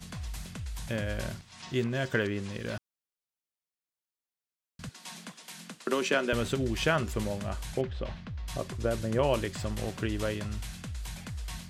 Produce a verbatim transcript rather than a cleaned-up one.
eh, innan jag klev in i det. För då kände jag mig så okänd för många också. Att vem är jag liksom att kliva in